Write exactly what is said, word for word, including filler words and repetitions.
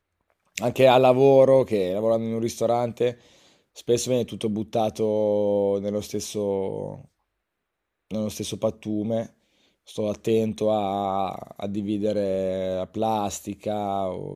Anche al lavoro, che lavorando in un ristorante, spesso viene tutto buttato nello stesso, nello stesso pattume. Sto attento a, a dividere la plastica o